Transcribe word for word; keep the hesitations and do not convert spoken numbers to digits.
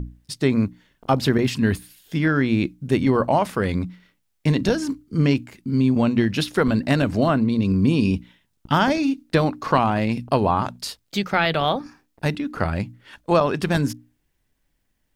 interesting observation or theory that you were offering. And it does make me wonder, just from an N of one, meaning me, I don't cry a lot. Do you cry at all? I do cry. Well, it depends